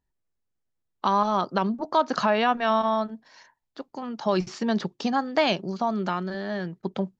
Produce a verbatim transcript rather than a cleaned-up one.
아, 남부까지 가려면 조금 더 있으면 좋긴 한데, 우선 나는 보통